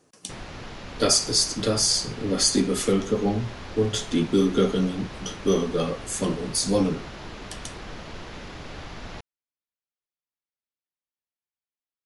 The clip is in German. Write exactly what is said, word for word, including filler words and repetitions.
Das ist das, was die Bevölkerung und die Bürgerinnen und Bürger von uns wollen.